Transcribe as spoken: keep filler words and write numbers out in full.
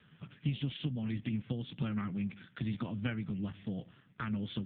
He's just someone who's being forced to play on right wing because he's got a very good left foot and also